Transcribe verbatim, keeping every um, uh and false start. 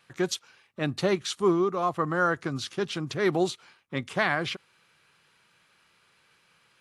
markets and takes food off Americans' kitchen tables and cash